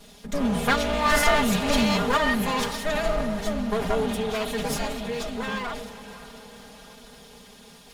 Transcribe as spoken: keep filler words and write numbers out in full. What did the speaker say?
Someone else